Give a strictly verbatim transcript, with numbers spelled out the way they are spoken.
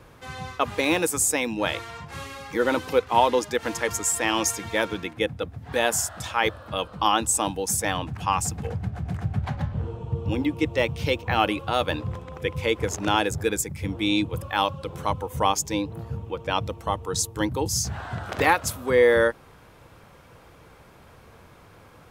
A band is the same way. You're gonna put all those different types of sounds together to get the best type of ensemble sound possible. When you get that cake out of the oven, the cake is not as good as it can be without the proper frosting, without the proper sprinkles. That's where